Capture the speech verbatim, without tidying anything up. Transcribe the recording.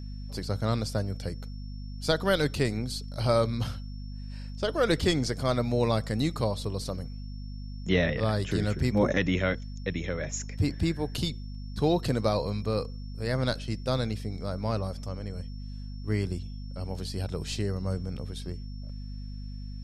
I can understand your take. Sacramento Kings, um, Sacramento Kings are kind of more like a Newcastle or something. Yeah, yeah. Like, true, you know, true. people more Eddie Ho, Eddie Ho-esque. Pe- people keep talking about them, but they haven't actually done anything like in my lifetime anyway. Really, um, obviously had a little Shearer moment, obviously.